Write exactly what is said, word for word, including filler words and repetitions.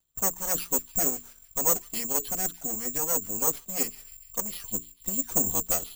করা সত্ত্বেও আমার এবছরের কমে যাওয়া বোনাস নিয়ে আমি সত্যিই খুব হতাশ।